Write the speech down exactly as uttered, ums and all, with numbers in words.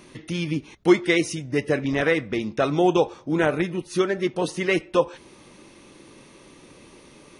poiché si determinerebbe in tal modo una riduzione dei posti letto